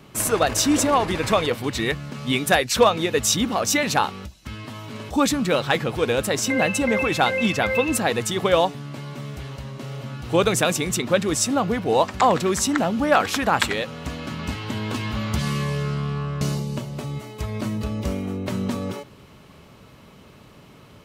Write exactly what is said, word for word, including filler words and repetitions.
四万七千澳币的创业扶持，赢在创业的起跑线上。获胜者还可获得在新兰见面会上一展风采的机会哦。活动详情请关注新浪微博“澳洲新南威尔士大学”。